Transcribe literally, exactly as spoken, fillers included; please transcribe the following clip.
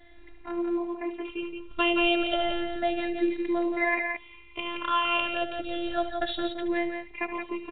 My name is Megan Slover, and I am a material specialist with Capital